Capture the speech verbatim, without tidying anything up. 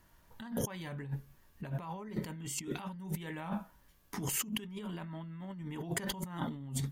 Incroyable ! La parole est à Monsieur Arnaud Viala, pour soutenir l'amendement numéro quatre-vingt-onze.